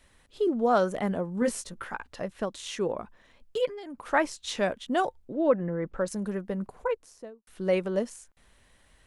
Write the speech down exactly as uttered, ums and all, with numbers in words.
He was an aristocrat, I felt sure. Even in Christchurch, no ordinary person could have been quite so flavourless.